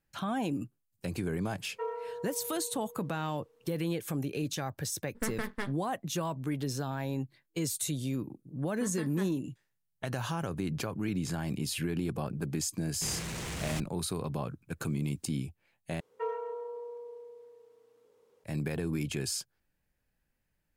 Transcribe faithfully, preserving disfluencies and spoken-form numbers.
time. Thank you very much. Let's first talk about getting it from the H R perspective. What job redesign is to you? What does it mean? At the heart of it, job redesign is really about the business and also about the community and, and better wages.